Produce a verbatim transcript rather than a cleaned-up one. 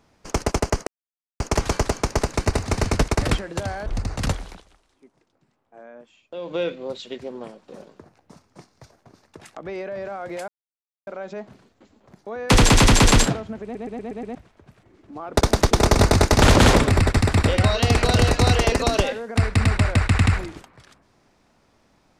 Headshot जा ऐश तो बे भोसड़ी के मारते हैं। अबे येरा येरा आ गया कर रहा है से ओए उसने फिनिश मार एक और एक और एक और एक और